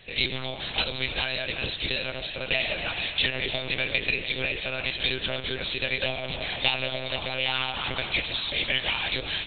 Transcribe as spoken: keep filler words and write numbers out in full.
Devono aumentare la responsabilità della nostra terra, c'è una riforma per mettere in sicurezza la responsabilità della nostra terra, darle una qualità perché se sei precario,